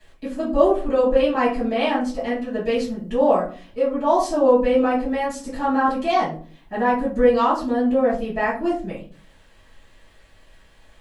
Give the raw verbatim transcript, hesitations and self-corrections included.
If the boat would obey my commands to enter the basement door, it would also obey my commands to come out again, and I could bring Ozma and Dorothy back with me.